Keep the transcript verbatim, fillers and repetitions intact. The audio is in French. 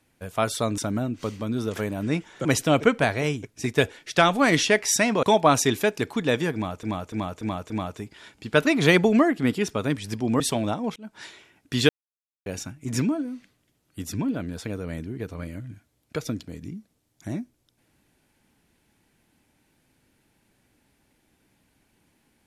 faire soixante semaines, pas de bonus de fin d'année. Mais c'est un peu pareil. C'est que je t'envoie un chèque symbolique pour compenser le fait que le coût de la vie a augmenté, augmenté, augmenté, augmenté, augmenté. Puis Patrick, j'ai un boomer qui m'écrit ce matin, puis je dis boomer, son âge, là. Puis je intéressant. Il dit moi, là, il dit moi, là, en dix-neuf cent quatre-vingt-deux, quatre-vingt-un, là, personne qui m'a aidé. Hein?